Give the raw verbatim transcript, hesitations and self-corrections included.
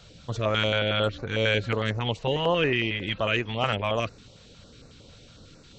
Vamos a ver eh, si organizamos todo y, y para ir con ganas, la verdad.